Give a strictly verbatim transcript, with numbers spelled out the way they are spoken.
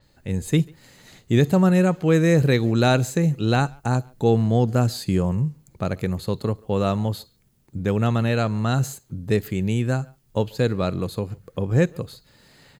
en sí. Y de esta manera puede regularse la acomodación para que nosotros podamos de una manera más definida observar los ob- objetos.